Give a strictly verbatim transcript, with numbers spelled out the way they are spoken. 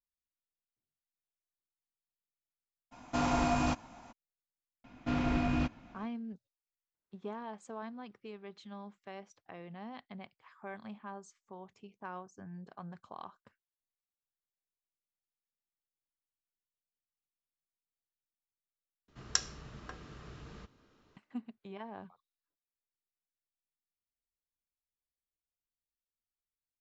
I'm Yeah, so I'm like the original first owner, and it currently has forty thousand on the clock. Yeah.